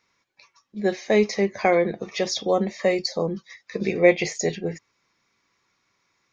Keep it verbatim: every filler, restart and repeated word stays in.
The photocurrent of just one photon can be registered with